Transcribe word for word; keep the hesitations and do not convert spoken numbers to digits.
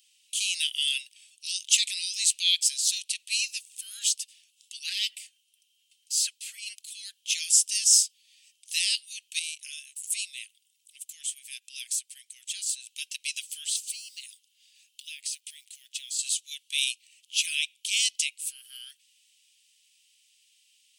keen on all, checking all these boxes. So to be the first black Supreme Court justice, that would be uh, female. Of course, we've had black Supreme Court justices, but to be the first female black Supreme Court justice would be gigantic for her.